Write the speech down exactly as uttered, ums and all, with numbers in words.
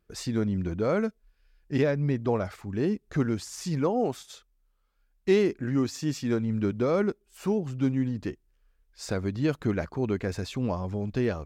synonyme de dol, et admet dans la foulée que le silence est lui aussi synonyme de dol, source de nullité. Ça veut dire que la Cour de cassation a inventé un